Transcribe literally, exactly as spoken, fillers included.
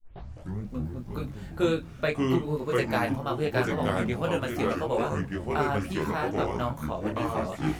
คือไปคุยกับผู้จัดการเขามาผู้จัดการเขาบอกอยู่ดีเขาเดินมาเสียวแล้วเขาบอกว่าพี่คะแบบน้องขอวันนี้ขอ